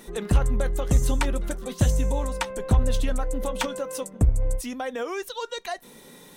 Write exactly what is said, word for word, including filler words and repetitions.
Im Krankenbett verrätst du mir, du fickst mich echt die Volus. Bekomm ne Stirnlacken vom Schulterzucken. Zieh meine Hose runter, geil.